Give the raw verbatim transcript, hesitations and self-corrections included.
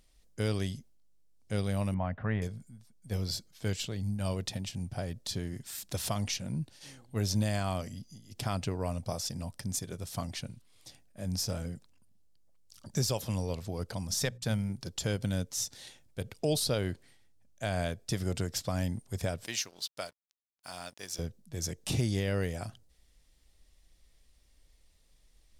early early on in my career, there was virtually no attention paid to f- the function, whereas now you can't do a rhinoplasty and not consider the function. And so there's often a lot of work on the septum, the turbinates, but also uh, difficult to explain without visuals, but uh, there's a there's a key area